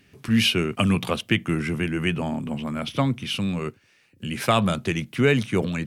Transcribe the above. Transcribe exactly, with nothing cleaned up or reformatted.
Plus euh, un autre aspect que je vais lever dans, dans un instant, qui sont euh, les femmes intellectuelles qui auront